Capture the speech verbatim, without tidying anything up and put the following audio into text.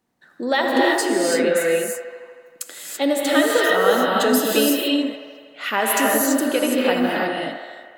left ovaries. And as time goes on, Josephine has difficulty getting pregnant.